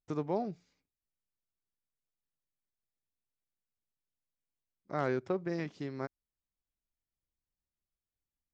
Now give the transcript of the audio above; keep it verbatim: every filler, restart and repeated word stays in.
Tudo bom? Ah, eu tô bem aqui, mas